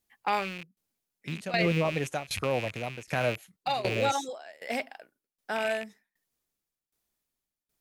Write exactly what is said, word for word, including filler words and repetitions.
Um, you tell but, me when you want me to stop scrolling, because I'm just kind of... Oh, well, uh,